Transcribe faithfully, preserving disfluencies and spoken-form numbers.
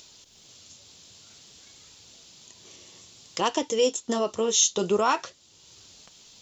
как ответить на вопрос что дурак